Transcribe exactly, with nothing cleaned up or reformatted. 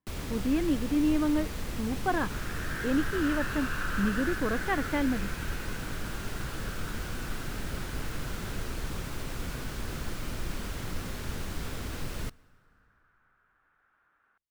പുതിയ നികുതി നിയമങ്ങൾ സൂപ്പറാ. എനിക്ക് ഈ വർഷം നികുതി കുറച്ചടച്ചാൽ മതി.